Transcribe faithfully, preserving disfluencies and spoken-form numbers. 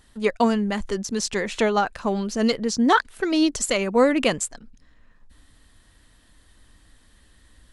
your own methods, Mister Sherlock Holmes, and it is not for me to say a word against them.